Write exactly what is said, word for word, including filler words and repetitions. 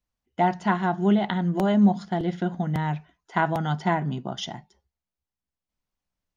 در تحول انواع مختلف هنر تواناتر میباشد.